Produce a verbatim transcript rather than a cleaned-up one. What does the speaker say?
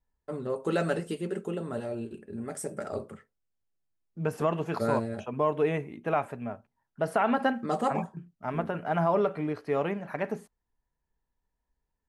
فاهم؟ اللي هو كل ما الريسك كبر كل ما المكسب بقى اكبر. بس برضه في خساره عشان فما برضه ايه تلعب في دماغك. بس عامه عامه طبعا. عامه انا هقول لك الاختيارين الحاجات